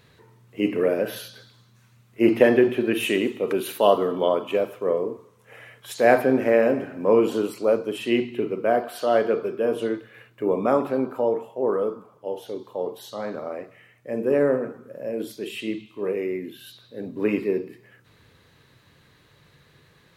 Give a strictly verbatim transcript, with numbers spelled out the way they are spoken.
He dressed. He tended to the sheep of his father-in-law Jethro. Staff in hand, Moses led the sheep to the backside of the desert to a mountain called Horeb, also called Sinai, and there, as the sheep grazed and bleated,